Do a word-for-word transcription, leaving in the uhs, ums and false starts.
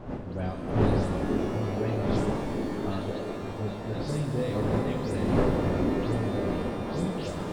about when arranged uh, the, the same day or the next day.